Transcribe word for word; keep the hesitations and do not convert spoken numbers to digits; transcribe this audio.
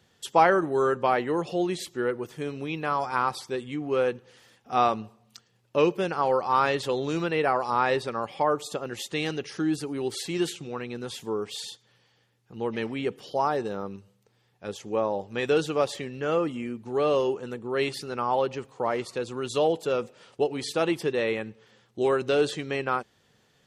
inspired word by your Holy Spirit, with whom we now ask that you would um, open our eyes, illuminate our eyes and our hearts to understand the truths that we will see this morning in this verse. And Lord, may we apply them as well. May those of us who know you grow in the grace and the knowledge of Christ as a result of what we study today. And Lord, those who may not